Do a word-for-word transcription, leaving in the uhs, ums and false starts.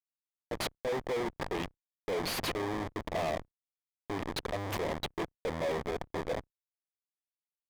Expo Creek goes through the park to its confluence with the Melville River.